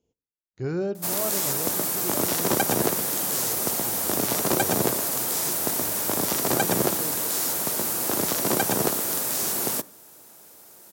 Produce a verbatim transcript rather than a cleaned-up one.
Good morning and welcome to the